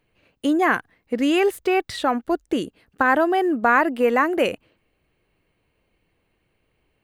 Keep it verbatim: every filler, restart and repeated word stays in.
ᱤᱧᱟᱹᱜ real estate ᱥᱚᱢᱯᱚᱛᱛᱤ ᱯᱟᱨᱚᱢᱮᱱ ᱵᱟᱨ ᱜᱮᱞᱟᱝ ᱨᱮ